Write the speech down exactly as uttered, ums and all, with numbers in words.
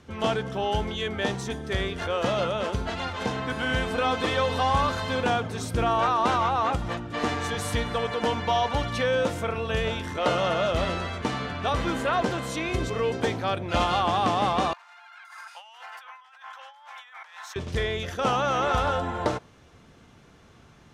Maar het kom je mensen tegen. De buurvrouw die ook achteruit de straat. Ze zit nooit om een babbeltje verlegen. Dag mevrouw, tot ziens, roep ik haar na. Op de markt kom je mensen tegen.